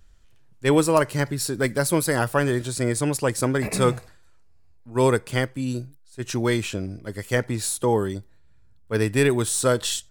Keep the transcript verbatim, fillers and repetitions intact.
there was a lot of campy, like, that's what I'm saying. I find it interesting. It's almost like somebody took, wrote a campy situation, like a campy story, but they did it with such